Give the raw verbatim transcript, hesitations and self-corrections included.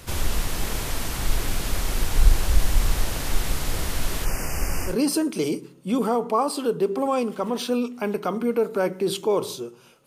Recently, you have passed a Diploma in Commercial and Computer Practice course